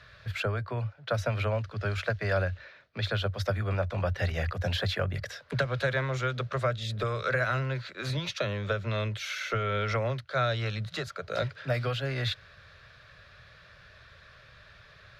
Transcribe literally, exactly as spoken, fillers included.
w przełyku, czasem w żołądku to już lepiej, ale myślę, że postawiłbym na tą baterię jako ten trzeci obiekt. Ta bateria może doprowadzić do realnych zniszczeń wewnątrz żołądka, jelit dziecka, tak? Najgorzej, jeśli